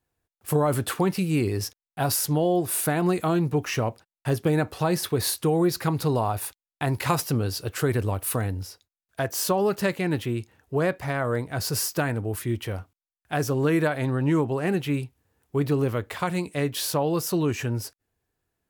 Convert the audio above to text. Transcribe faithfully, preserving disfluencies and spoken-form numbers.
For over twenty years, our small, family-owned bookshop has been a place where stories come to life and customers are treated like friends. At Solartech Energy, we're powering a sustainable future. As a leader in renewable energy, we deliver cutting-edge solar solutions